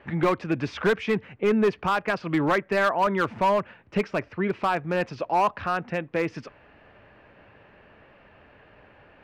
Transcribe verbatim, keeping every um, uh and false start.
You can go to the description in this podcast. It'll be right there on your phone. It takes like three to five minutes. It's all content-based. It's